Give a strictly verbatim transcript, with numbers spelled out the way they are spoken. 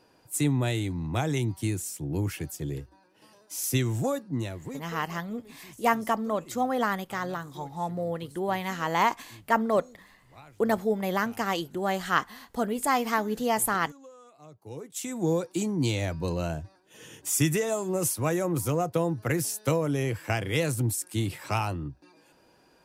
мои маленькие слушатели, сегодня вы นะคะทั้งยังกำหนดช่วงเวลาในการหลั่งของฮอร์โมนอีกด้วยนะคะและกำหนดอุณหภูมิในร่างกายอีกด้วยค่ะผลวิจัยทางวิทยาศาสตร์кое-чего и не было. Сидел на своем золотом престоле хорезмский хан.